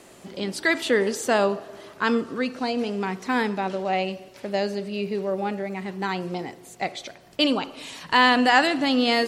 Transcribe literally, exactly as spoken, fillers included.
in scriptures. So I'm reclaiming my time, by the way. For those of you who were wondering, I have nine minutes extra. Anyway, um, the other thing is